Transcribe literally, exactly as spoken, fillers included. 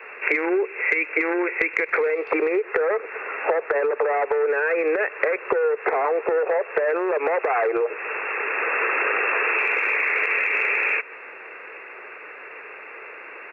Q, C Q six twenty meter, Hotel Bravo nine, Echo Tango Hotel Mobile.